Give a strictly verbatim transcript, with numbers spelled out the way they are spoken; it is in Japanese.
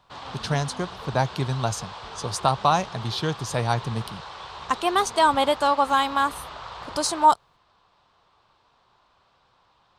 the transcript for that given lesson. So stop by and be sure to say hi to Mickey. 明けましておめでとうございます。今年も